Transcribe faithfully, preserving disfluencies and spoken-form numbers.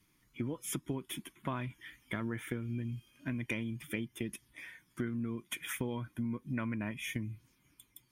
He was supported by Gary Filmon and again defeated Bruno for the nomination.